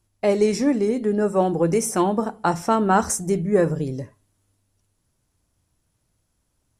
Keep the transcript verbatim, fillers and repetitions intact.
Elle est gelée de novembre-décembre à fin mars début avril.